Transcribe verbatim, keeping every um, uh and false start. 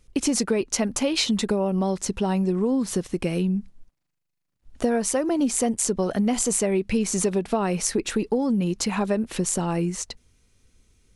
It is a great temptation to go on multiplying the rules of the game. There are so many sensible and necessary pieces of advice which we all need to have emphasized.